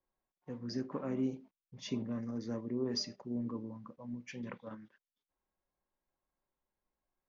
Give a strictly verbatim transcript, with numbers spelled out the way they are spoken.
yavuze ko ari inshingano za buri wese kubungabunga umuco nyarwanda